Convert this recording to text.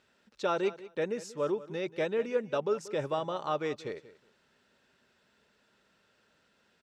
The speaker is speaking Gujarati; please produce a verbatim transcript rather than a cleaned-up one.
ઔપચારિક ટેનિસ સ્વરૂપને કેનેડિયન ડબલ્સ કહેવામાં આવે છે.